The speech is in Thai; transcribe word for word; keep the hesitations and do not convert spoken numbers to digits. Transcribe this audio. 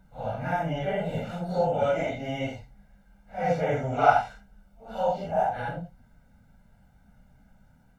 ก่อนหน้านี้ก็ยังเห็นทั้งตัวปกติดีให้ใครรู้ล่ะว่าเขาคิดแบบนั้น